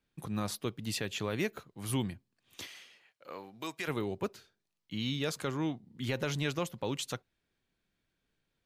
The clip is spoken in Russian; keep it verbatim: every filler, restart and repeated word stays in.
на сто пятьдесят человек в Zoom. Был первый опыт, и я скажу, я даже не ожидал, что получится